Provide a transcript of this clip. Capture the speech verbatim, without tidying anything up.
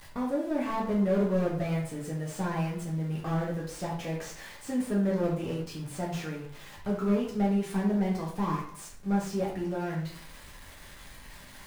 Although there have been notable advances in the science and in the art of obstetrics since the middle of the eighteenth century, a great many fundamental facts must yet be learned.